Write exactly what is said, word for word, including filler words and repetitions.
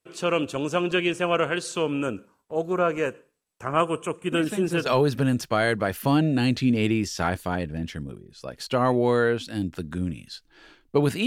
처럼 정상적인 생활을 할 수 없는 억울하게 당하고 쫓기던 신세. Has always been inspired by fun nineteen eighties sci-fi adventure movies like Star Wars and The Goonies. But with